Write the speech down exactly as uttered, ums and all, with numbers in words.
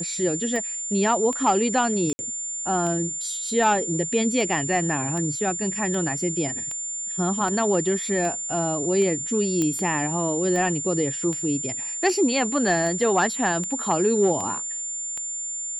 室友，就是你要我考虑到你，呃，需要你的边界感在哪儿，然后你需要更看重哪些点，很好，那我就是呃，我也注意一下，然后为了让你过得也舒服一点，但是你也不能就完全不考虑我啊。